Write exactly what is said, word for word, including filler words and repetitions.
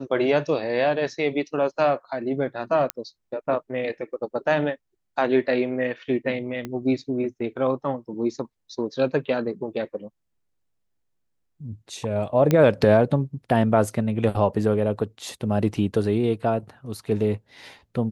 बढ़िया तो है यार। ऐसे अभी थोड़ा सा खाली बैठा था तो सोचा था अपने, तेरे को तो पता है मैं खाली टाइम में, फ्री टाइम में मूवीज वूवीज देख रहा होता हूँ, तो वही सब सोच रहा था क्या देखूं क्या करूं। अच्छा, और क्या करते हो यार तुम टाइम पास करने के लिए? हॉबीज वगैरह कुछ तुम्हारी थी तो सही एक आध, उसके लिए तुम